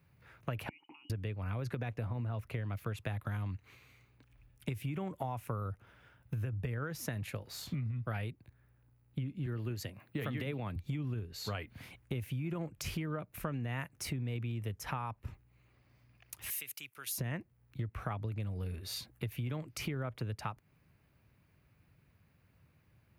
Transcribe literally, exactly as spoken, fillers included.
Like health is a big one. I always go back to home health care, my first background. If you don't offer the bare essentials, mm-hmm. right, you, you're losing. Yeah, from day one, you lose. Right. If you don't tier up from that to maybe the top fifty percent, you're probably going to lose. If you don't tier up to the top